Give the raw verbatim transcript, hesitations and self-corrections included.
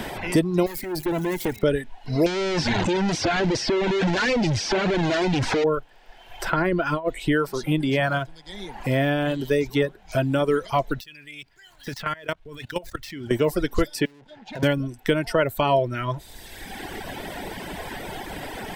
Didn't know if he was going to make it, but it rolls inside the cylinder. ninety-seven ninety-four. Timeout here for Indiana, and they get another opportunity to tie it up. Well, they go for two. They go for the quick two, and they're going to try to foul now.